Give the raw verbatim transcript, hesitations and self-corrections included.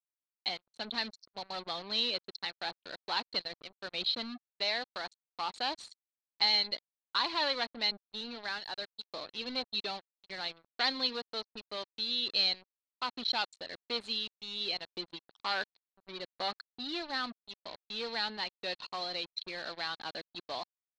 And sometimes when we're lonely, it's a time for us to reflect, and there's information there for us to process. And I highly recommend being around other people, even if you don't, you're not even friendly with those people. Be in coffee shops that are busy, be in a busy park, read a book, be around people, be around that good holiday cheer around other people.